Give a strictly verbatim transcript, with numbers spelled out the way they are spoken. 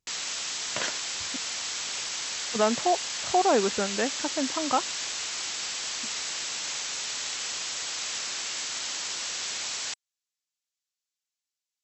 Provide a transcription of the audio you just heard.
어, 난 터, 터로 알고 있었는데? 카센 탄가?